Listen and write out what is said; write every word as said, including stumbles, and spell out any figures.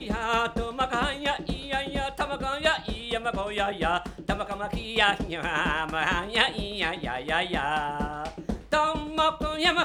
Ya tomakaya iya ya tamakaya iya makoya ya tamakamakia ya ya ya ya ya tamakaya